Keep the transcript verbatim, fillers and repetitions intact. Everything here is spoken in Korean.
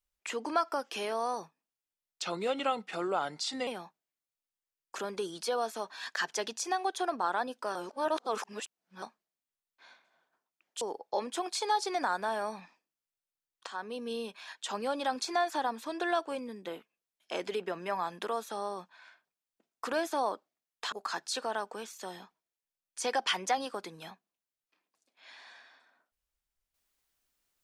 조그맣게 걔요. 정연이랑 별로 안 친해요. 그런데 이제 와서 갑자기 친한 것처럼 말하니까 화라서 저 엄청 친하지는 않아요. 담임이 정연이랑 친한 사람 손들라고 했는데 애들이 몇 명 안 들어서 그래서 다 같이 가라고 했어요. 제가 반장이거든요.